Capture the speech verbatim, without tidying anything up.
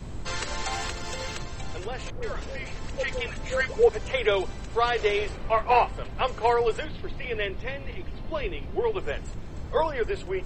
Unless you're a fish, chicken, shrimp, or potato, Fridays are awesome. I'm Carl Azuz for C N N ten, explaining world events. Earlier this week,